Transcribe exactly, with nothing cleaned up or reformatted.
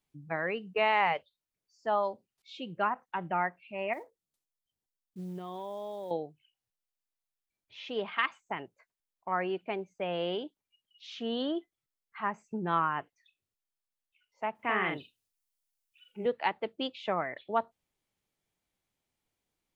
Very good. So she got a dark hair? No, she hasn't. Or you can say she has not. Second, look at the picture. What